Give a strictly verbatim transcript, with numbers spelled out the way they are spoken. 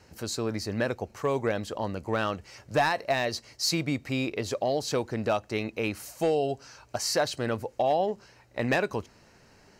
facilities and medical programs on the ground. That as C B P is also conducting a full assessment of all and medical